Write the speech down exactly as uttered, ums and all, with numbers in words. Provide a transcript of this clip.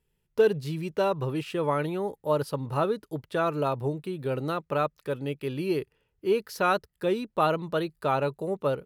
उत्तरजीविता भविष्यवाणियों और संभावित उपचार लाभों की गणना प्राप्त करने के लिए एक साथ कई पारंपरिक कारकों पर